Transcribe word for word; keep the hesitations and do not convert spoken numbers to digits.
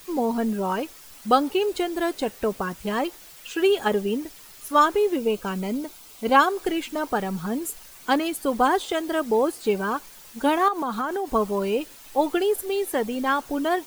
મોહન રોય, બંકિમચંદ્ર ચટ્ટોપાધ્યાય, શ્રી અરવિંદ, સ્વામી વિવેકાનંદ, રામકૃષ્ણ પરમહંસ અને સુભાષચંદ્ર બોઝ જેવા ઘણા મહાનુભાવોએ ઓગણીસમી સદીના પુનર્